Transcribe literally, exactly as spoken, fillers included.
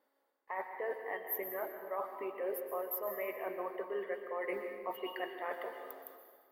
Actor and singer Brock Peters also made a notable recording of the cantata.